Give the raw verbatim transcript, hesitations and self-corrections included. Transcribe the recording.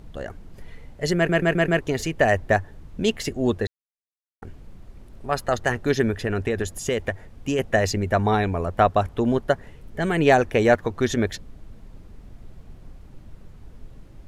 Esimerkkinä sitä, että miksi uutisia. Vastaus tähän kysymykseen on tietysti se, että tietäisi mitä maailmalla tapahtuu, mutta tämän jälkeen jatkokysymyks